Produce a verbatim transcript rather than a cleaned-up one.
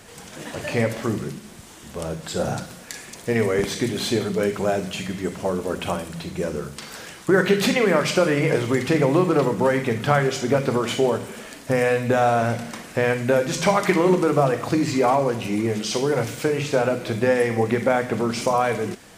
I can't prove it, but uh, anyway, it's good to see everybody. Glad that you could be a part of our time together. We are continuing our study as we've taken a little bit of a break in Titus. We got to verse four, and uh, and uh, just talking a little bit about ecclesiology, and so we're going to finish that up today. We'll get back to verse five, and